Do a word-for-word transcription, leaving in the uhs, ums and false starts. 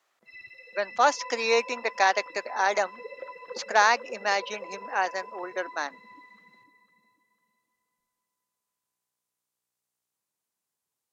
When first creating the character Adam, Scragg imagined him as an older man.